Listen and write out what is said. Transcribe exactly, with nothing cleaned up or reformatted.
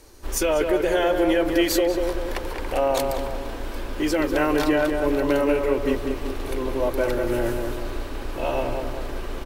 It's uh, good to have when you have a diesel. Um, these aren't mounted yet. When they're mounted, it'll be it'll look a lot better in there. Uh,